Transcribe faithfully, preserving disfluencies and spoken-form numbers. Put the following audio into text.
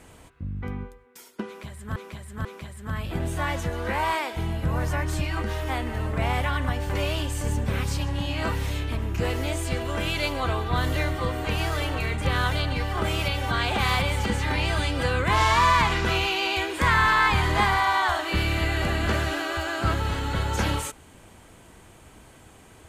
Cause my, cause my, cause my insides are red and yours are too, and the red on my face is matching you. And goodness, you're bleeding, what a wonderful feeling. You're down and you're pleading, my head is just reeling. The red means I love you. Taste